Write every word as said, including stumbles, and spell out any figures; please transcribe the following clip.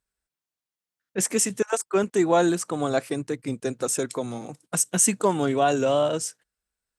Es que si te das cuenta, igual es como la gente que intenta hacer como as así como igual Us.